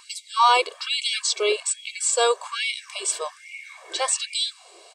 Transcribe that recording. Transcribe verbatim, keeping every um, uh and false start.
These wide, tree-lined streets, it is so quiet and peaceful. Chester Gun.